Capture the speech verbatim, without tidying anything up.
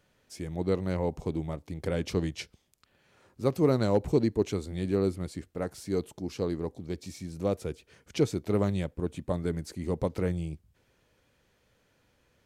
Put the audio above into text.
je moderného obchodu Martin Krajčovič. Zatvorené obchody počas nedele sme si v praxi odskúšali v roku dvetisícdvadsať v čase trvania protipandemických opatrení.